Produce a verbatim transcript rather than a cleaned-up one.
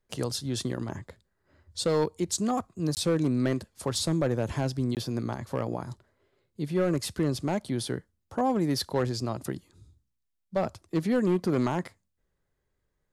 skills using your Mac. So it's not necessarily meant for somebody that has been using the Mac for a while. If you're an experienced Mac user, probably this course is not for you. But if you're new to the Mac,